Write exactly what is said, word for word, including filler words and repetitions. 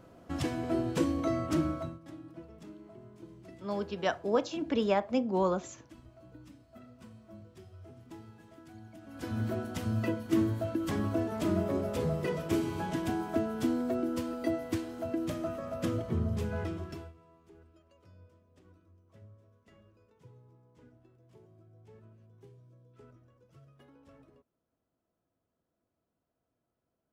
Но у тебя очень приятный голос.